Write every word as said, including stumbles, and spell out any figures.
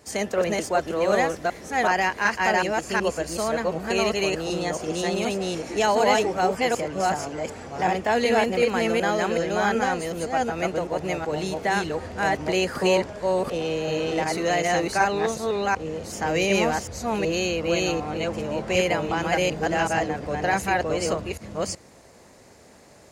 Centro veinticuatro horas para hasta veinticinco personas, mujeres, niñas y niños, y ahora hay juzgados especializados. Lamentablemente, Maldonado de Luana es un departamento cosmopolita, complejo, eh, la ciudad de San Carlos, eh, sabemos que bueno, operan bandas vinculadas al narcotráfico, eso.